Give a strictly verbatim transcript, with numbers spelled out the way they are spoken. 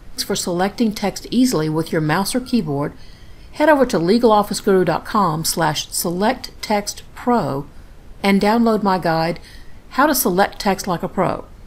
For selecting text easily with your mouse or keyboard, head over to LegalOffice Guru dot com slash select text pro and download my guide, How to Select Text Like a Pro.